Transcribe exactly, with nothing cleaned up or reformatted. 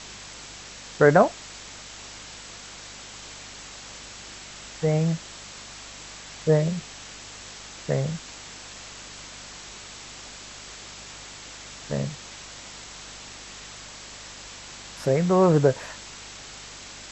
Perdão? Sim, sim, sim, sim. Sem dúvida.